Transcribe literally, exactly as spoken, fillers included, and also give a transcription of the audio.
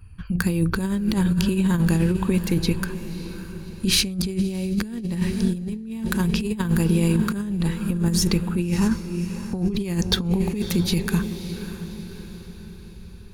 nka Uganda nk'ihanga ririkwetegyeka. Ishengero rya Uganda riine emyaka nk'ihanga rya Uganda emazire kwiha obu ryatunga okwetegyeka.